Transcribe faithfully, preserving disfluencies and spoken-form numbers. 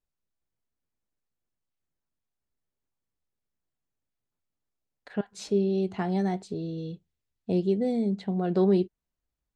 그렇지. 당연하지. 애기는 정말 너무 이